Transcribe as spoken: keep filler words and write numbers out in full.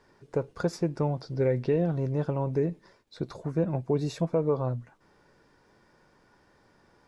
L'étape précédente de la guerre, les Néerlandais se trouvaient en position favorable.